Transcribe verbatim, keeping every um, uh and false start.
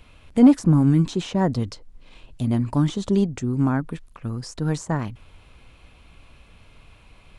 The next moment she shuddered and unconsciously drew Margaret close to her side.